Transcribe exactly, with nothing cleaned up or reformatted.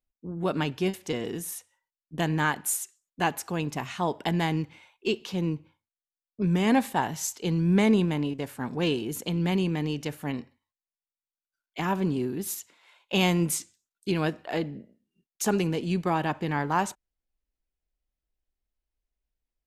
what my gift is, then that's that's going to help. And then it can manifest in many, many different ways, in many, many different avenues. And, you know, a, a, something that you brought up in our last